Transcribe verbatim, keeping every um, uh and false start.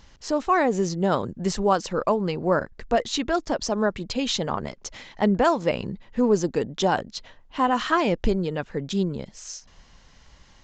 So far as is known, this was her only work, but she built up some reputation on it, and Belvane, who was a good judge, had a high opinion of her genius.